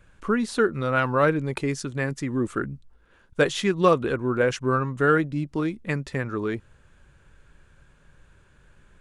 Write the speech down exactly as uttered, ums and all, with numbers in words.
Pretty certain that I'm right in the case of Nancy Rufford, that she had loved Edward Ashburnham very deeply and tenderly.